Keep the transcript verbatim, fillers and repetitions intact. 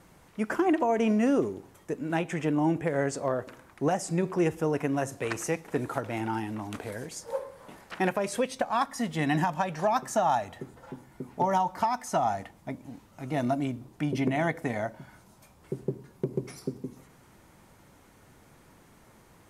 you kind of already knew that nitrogen lone pairs are less nucleophilic and less basic than carbanion lone pairs. And if I switch to oxygen and have hydroxide or alkoxide, again, let me be generic there.